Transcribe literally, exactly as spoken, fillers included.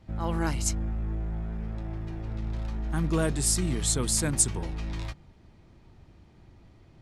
All right. I'm glad to see you're so sensible.